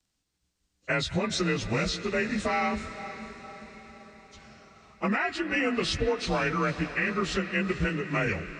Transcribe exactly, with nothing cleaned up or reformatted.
As Clemson is west of eighty-five, imagine being the sports writer at the Anderson Independent Mail.